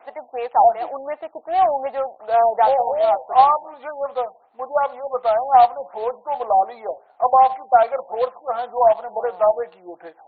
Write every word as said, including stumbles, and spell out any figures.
Face आ रहे हैं, उनमें से कितने होंगे जो जाते होंगे? आप मुझे ये बताएं, मुझे आप ये बताएं, आपने फौज को बुला ली है, अब आपकी टाइगर फोर्स को हैं जो आपने बड़े दावे किए थे,